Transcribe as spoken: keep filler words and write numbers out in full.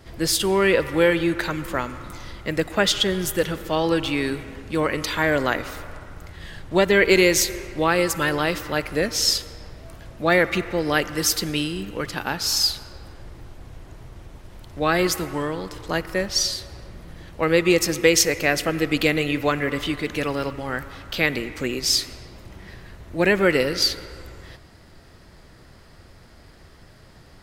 the story of where you come from, and the questions that have followed you your entire life. Whether it is, why is my life like this? Why are people like this to me or to us? Why is the world like this? Or maybe it's as basic as from the beginning you've wondered if you could get a little more candy, please. Whatever it is,